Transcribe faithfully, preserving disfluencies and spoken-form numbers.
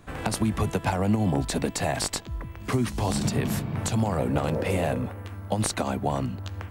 as we put the paranormal to the test. Proof Positive, tomorrow nine p m on Sky One.